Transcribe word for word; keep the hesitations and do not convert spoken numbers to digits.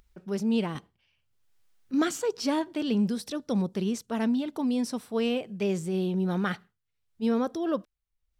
Pues mira, más allá de la industria automotriz, para mí el comienzo fue desde mi mamá. Mi mamá tuvo la